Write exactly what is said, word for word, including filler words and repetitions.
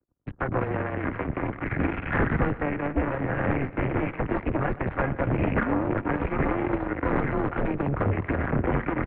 Falta mi hijo, así que todo ha habido incondicionante.